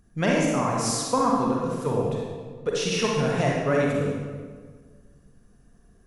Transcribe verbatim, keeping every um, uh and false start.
May's eyes sparkled at the thought, but she shook her head bravely.